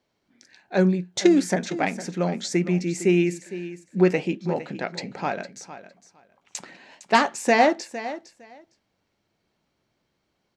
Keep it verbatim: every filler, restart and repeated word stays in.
Only two Only central two banks central have launched C B D Cs, C B D Cs with a heap more conducting pilots. That said,